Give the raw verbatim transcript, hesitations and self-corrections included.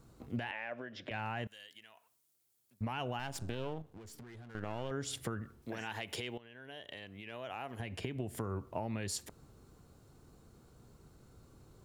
the average guy that, you know, my last bill was three hundred dollars for when I had cable and internet. And you know what? I haven't had cable for almost